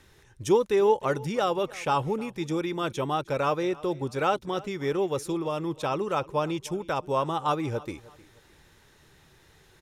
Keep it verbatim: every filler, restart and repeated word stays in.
જો તેઓ અડધી આવક શાહુની તિજોરીમાં જમા કરાવે તો ગુજરાતમાંથી વેરો વસૂલવાનું ચાલુ રાખવાની છૂટ આપવામાં આવી હતી.